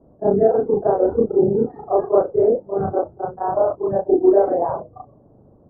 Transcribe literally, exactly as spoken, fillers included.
També resultava suprimit el quarter on es representava una figura real.